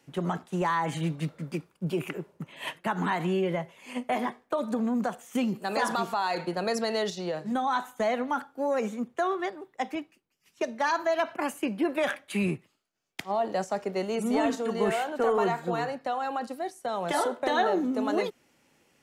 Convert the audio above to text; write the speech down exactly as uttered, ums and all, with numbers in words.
de maquiagem, de, de, de camareira. Era todo mundo assim, Na sabe? mesma vibe, na mesma energia. Nossa, era uma coisa. Então, a gente chegava, era para se divertir. Olha só que delícia. Muito e a Juliana, gostoso. trabalhar com ela, então, é uma diversão. É então, super... Então, tem uma...